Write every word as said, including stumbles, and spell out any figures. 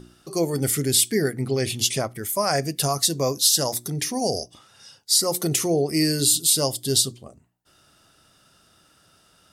Look over in the fruit of the Spirit in Galatians chapter five, it talks about self-control. Self-control is self-discipline.